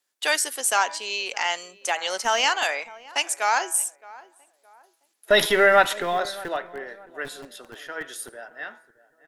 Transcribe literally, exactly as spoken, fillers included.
Joseph Versace and Daniel Italiano. Thanks, guys. Thank you very much, guys. I feel like we're residents of the show just about now.